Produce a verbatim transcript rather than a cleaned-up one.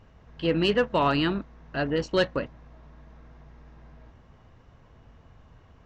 give me the volume of this liquid.